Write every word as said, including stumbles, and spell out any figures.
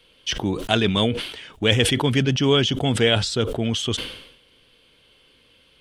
alemão. O R F I Convida de hoje conversa com o sociólogo